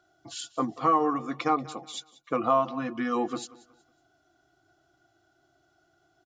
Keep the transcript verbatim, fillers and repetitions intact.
and power of the Cantos can hardly be overstated.